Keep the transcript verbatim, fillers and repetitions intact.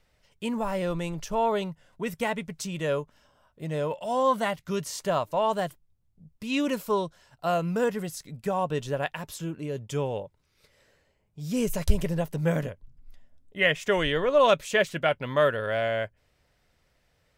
in Wyoming, touring with Gabby Petito, you know, all that good stuff, all that beautiful, uh, murderous garbage that I absolutely adore. Yes, I can't get enough of the murder. Yeah, Stewie, you're a little obsessed about the murder. Uh,